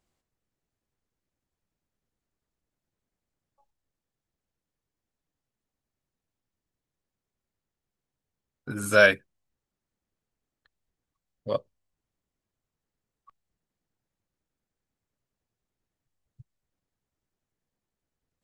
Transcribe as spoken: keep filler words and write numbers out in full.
ازاي؟ و-